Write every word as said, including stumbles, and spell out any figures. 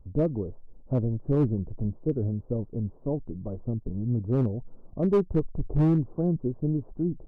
Douglas, having chosen to consider himself insulted by something in the journal, undertook to cane Francis in the street.